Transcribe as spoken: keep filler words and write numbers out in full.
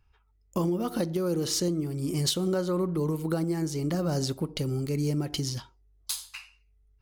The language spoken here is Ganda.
Omubaka Joel Ssenyonyi ensonga z'oludda oluvuganya nze ndaba azikutte mu ngeri ematiza.